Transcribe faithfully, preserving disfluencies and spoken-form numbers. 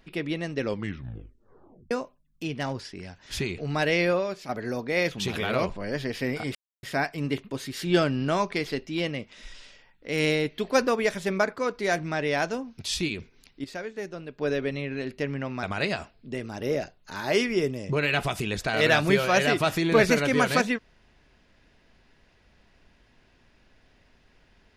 que vienen de lo mismo. Y náusea. Sí. Un mareo, ¿sabes lo que es? Un sí, mareo, claro. Pues ese, esa indisposición, ¿no? Que se tiene. Eh, ¿Tú cuando viajas en barco te has mareado? Sí. ¿Y sabes de dónde puede venir el término marea? ¿La marea? De marea. Ahí viene. Bueno, era fácil esta Era relación, muy fácil. Era fácil pues es que es más fácil...